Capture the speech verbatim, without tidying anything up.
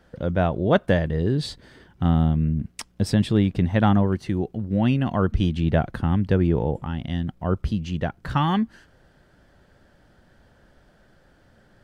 about what that is, um, essentially you can head on over to woin R P G dot com, W O I N R P G dot com.